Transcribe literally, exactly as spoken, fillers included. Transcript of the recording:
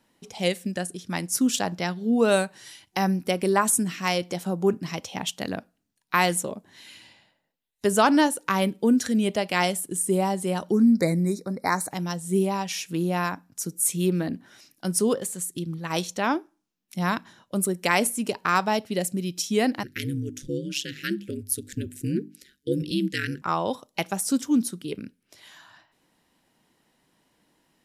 helfen, dass ich meinen Zustand der Ruhe, ähm, der Gelassenheit, der Verbundenheit herstelle. Also, besonders ein untrainierter Geist ist sehr, sehr unbändig und erst einmal sehr schwer zu zähmen. Und so ist es eben leichter, ja, unsere geistige Arbeit wie das Meditieren an eine motorische Handlung zu knüpfen, um ihm dann auch etwas zu tun zu geben.